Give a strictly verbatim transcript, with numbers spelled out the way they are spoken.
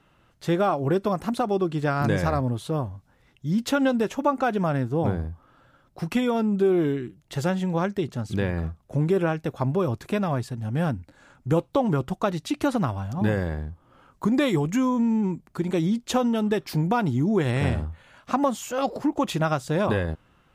제가 오랫동안 탐사보도 기자 한 네. 사람으로서 이천 년대 초반까지만 해도 네. 국회의원들 재산신고할 때 있지 않습니까? 네. 공개를 할 때 관보에 어떻게 나와 있었냐면 몇 동 몇 호까지 찍혀서 나와요. 네. 근데 요즘 그러니까 이천 년대 중반 이후에 네. 한번 쑥 훑고 지나갔어요. 네.